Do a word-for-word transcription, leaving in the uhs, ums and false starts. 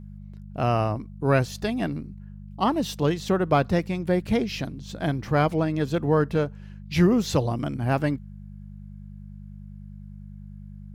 uh, resting and honestly sort of by taking vacations and traveling, as it were, to Jerusalem and having